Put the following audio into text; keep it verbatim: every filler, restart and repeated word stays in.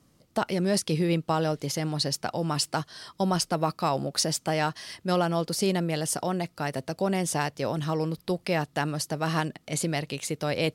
ja myöskin hyvin paljolti semmoisesta omasta, omasta vakaumuksesta. Ja me ollaan oltu siinä mielessä onnekkaita, että Koneen säätiö on halunnut tukea tämmöistä vähän esimerkiksi toi